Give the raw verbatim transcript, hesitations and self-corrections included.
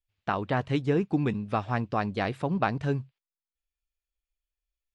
tạo ra thế giới của mình và hoàn toàn giải phóng bản thân.